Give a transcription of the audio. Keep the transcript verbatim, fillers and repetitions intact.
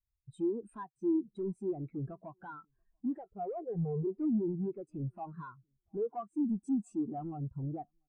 主法治重視人權嘅國家，以及台灣人民亦都願意嘅情況下，美國先至支持兩岸統一。